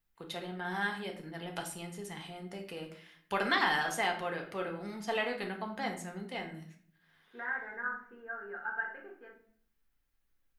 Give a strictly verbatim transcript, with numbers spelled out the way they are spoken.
escucharle más y a tenerle paciencia a esa gente que, por nada, o sea, por, por un salario que no compensa, ¿me entiendes? Claro, no, sí, obvio. Aparte que siento